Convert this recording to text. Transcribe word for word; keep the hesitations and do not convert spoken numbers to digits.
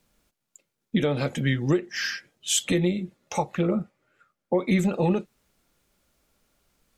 You don't have to be rich, skinny, popular, or even own a